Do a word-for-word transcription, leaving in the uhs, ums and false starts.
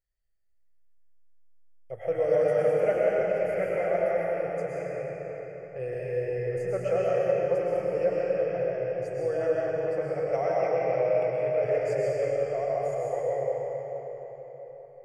طب حلو قوي. الفراخ الفراخ بقى عندي مسميها إيه، بس انت مش عارف تحب مثلا في الايام الاسبوع، يعني تحب مثلا اكل عادي ولا تحب بقى هيلثي مثلا تتعرف على السعرات؟